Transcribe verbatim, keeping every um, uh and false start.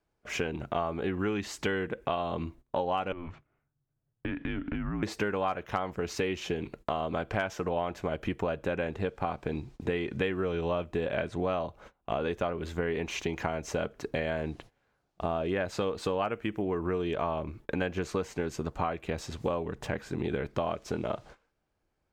Um, it really stirred um, a lot of it, it really stirred a lot of conversation. Um, I passed it along to my people at Dead End Hip Hop, and they, they really loved it as well. Uh, they thought it was a very interesting concept, and uh, yeah, so so a lot of people were really, um, and then just listeners of the podcast as well, were texting me their thoughts, and uh,